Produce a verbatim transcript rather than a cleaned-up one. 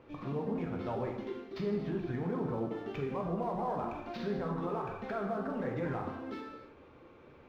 喝会很到位，坚持使用六周，嘴巴不冒泡了，吃香喝辣，干饭更得劲了。